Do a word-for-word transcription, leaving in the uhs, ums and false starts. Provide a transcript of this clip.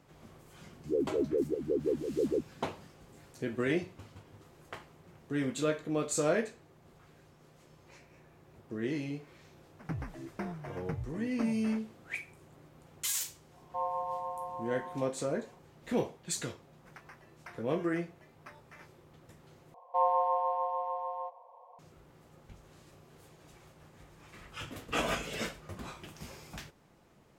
Hey, Bree? Bree, would you like to come outside? Bree? Oh, Bree? You like to come outside? Come on, let's go. Come on, Bree.